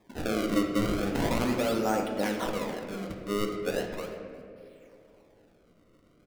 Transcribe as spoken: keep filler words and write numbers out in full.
I like dancehall.